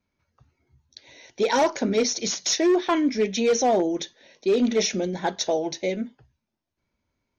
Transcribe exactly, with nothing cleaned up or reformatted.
The alchemist is two hundred years old, the Englishman had told him.